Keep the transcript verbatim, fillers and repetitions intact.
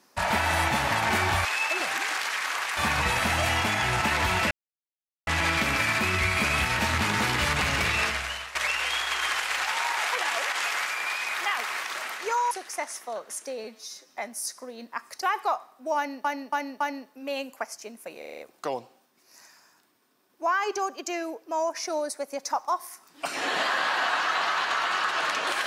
Successful stage and screen actor. I've got one, one, one, one main question for you. Go on. Why don't you do more shows with your top off?